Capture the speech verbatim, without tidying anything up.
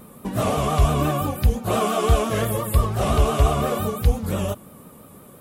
Amefufuka, amefufuka.